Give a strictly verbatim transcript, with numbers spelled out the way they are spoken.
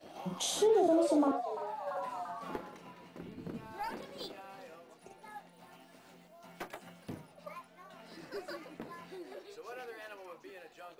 吃的东西吗？